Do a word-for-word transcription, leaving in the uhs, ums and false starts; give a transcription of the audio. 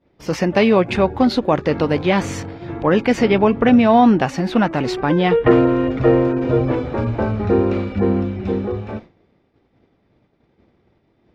sesenta y ocho con su cuarteto de jazz, por el que se llevó el premio Ondas en su natal España.